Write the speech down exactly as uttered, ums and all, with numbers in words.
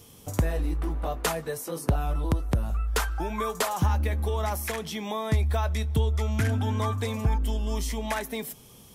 Pele do papai dessas garotas. O meu barraco é coração de mãe, cabe todo mundo. Não tem muito luxo, mas tem